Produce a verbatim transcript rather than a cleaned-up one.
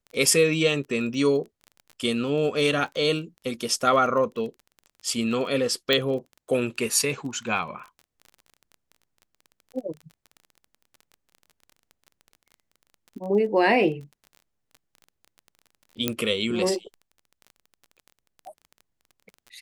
ese día entendió que no era él el que estaba roto, sino el espejo con que se juzgaba. Muy guay. Increíble, Muy, sí.